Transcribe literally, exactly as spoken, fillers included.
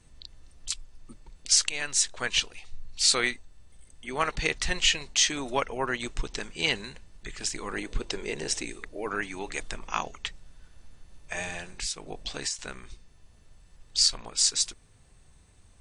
scan sequentially. So you, you want to pay attention to what order you put them in, because the order you put them in is the order you will get them out. And so we'll place them somewhat system.